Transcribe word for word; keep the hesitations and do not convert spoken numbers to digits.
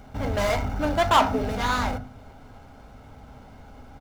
เห็นไหมมึงก็ตอบกูไม่ได้